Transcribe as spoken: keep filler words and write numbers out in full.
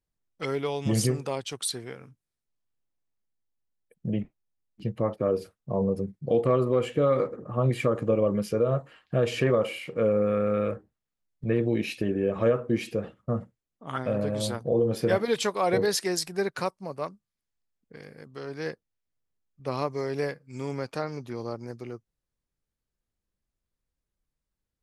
Öyle olmasını Linkin, daha çok seviyorum. Linkin Park tarzı. Anladım. O tarz başka hangi şarkılar var mesela? Her şey var. Ee, ne bu işteydi ya? Hayat bu işte. Hah. Ee, Aynen, o da güzel. o da Ya mesela. böyle çok O, arabesk ezgileri katmadan e, böyle daha böyle nu metal mi diyorlar, ne böyle